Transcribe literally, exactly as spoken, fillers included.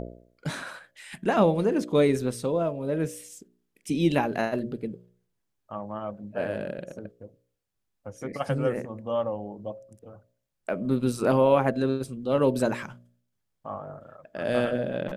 لا هو مدرس كويس، بس هو مدرس تقيل على القلب كده. اه ما بنتهيألي آه، حسيت كده. حسيت واحد لابس نظارة وضغط كده. بز- هو واحد لابس نظارة وبزلحة. اه. آه،